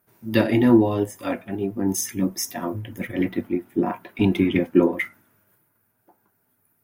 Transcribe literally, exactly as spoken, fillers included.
The inner walls are uneven slopes down to the relatively flat interior floor.